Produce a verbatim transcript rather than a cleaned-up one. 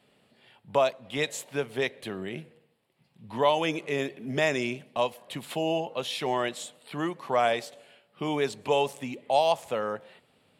but gets the victory, growing in many of to full assurance through Christ, who is both the author